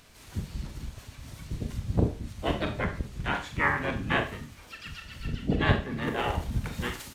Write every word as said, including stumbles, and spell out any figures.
Not scared of nothing. Nothing at all.